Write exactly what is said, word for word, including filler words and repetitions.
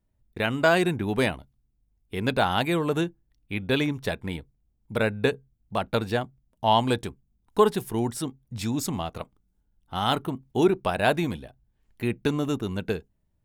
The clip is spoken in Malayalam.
രണ്ടായിരം രൂപയാണ്, എന്നിട്ട് ആകെയുള്ളത് ഇഡ്ഡലിയും ചട്ണിയും, ബ്രെഡ്, ബട്ടർ ജാം, ഓംലറ്റും കുറച്ച് ഫ്രൂട്ട്സും ജ്യൂസും മാത്രം. ആർക്കും ഒരു പരാതിയുമില്ല, കിട്ടുന്നത് തിന്നിട്ട്